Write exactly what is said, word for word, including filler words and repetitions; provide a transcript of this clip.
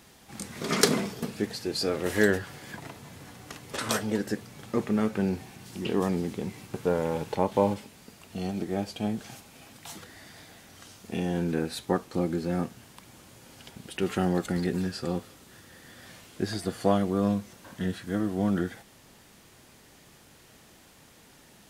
fix this over here before I can get it to open up and get it running again. Put the top off and the gas tank, and the spark plug is out. I'm still trying to work on getting this off. This is the flywheel, and if you've ever wondered